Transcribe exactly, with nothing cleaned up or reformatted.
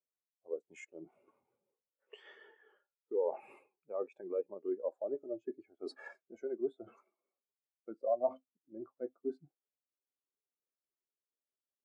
Aber ist nicht schlimm. Ja, jage ich dann gleich mal durch auf Phonic und dann schicke ich euch das. Eine schöne Grüße. Willst du auch nach Minkorrekt grüßen?